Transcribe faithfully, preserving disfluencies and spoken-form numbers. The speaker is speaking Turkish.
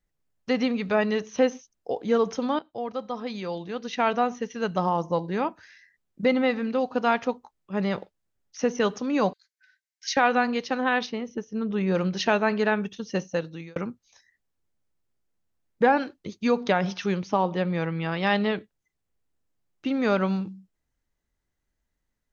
Dediğim gibi hani ses o- yalıtımı orada daha iyi oluyor. Dışarıdan sesi de daha az alıyor. Benim evimde o kadar çok hani ses yalıtımı yok. Dışarıdan geçen her şeyin sesini duyuyorum. Dışarıdan gelen bütün sesleri duyuyorum. Ben yok yani hiç uyum sağlayamıyorum ya. Yani bilmiyorum.